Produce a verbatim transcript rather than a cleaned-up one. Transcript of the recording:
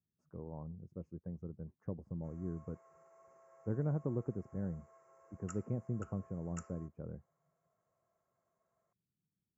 go on, especially things that have been troublesome all year. But they're going to have to look at this pairing because they can't seem to function alongside each other.